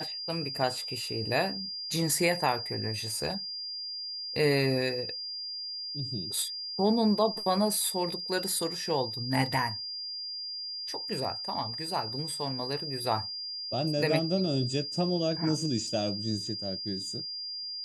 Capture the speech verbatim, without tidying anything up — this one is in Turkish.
Açtım birkaç kişiyle. Cinsiyet arkeolojisi. Ee, Hı hı. Sonunda bana sordukları soru şu oldu. Neden? Çok güzel. Tamam, güzel. Bunu sormaları güzel. Ben Demek nedenden ki önce tam olarak nasıl işler bu cinsiyet arkeolojisi?